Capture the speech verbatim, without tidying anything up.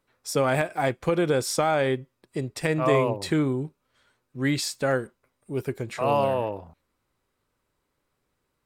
So I I put it aside intending oh. to restart with a controller. Oh.